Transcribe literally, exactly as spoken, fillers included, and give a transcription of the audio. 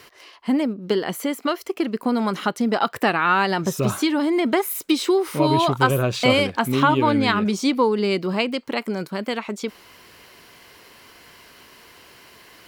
هن بالأساس ما بفتكر بيكونوا منحطين بأكتر عالم، بس صح. بيصيروا هن بس بيشوفوا أص... ايه أصحابهم عم بيجيبوا أولاد وهيدي بريجننت وهيدي رح تجيب